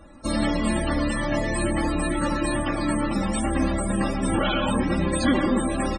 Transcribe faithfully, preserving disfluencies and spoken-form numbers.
Round two.